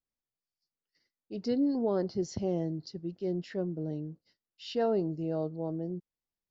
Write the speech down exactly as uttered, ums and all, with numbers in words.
He didn't want his hand to begin trembling, showing the old woman.